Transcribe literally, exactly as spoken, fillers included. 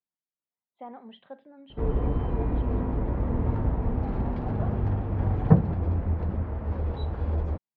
Seine umstrittenen Spiele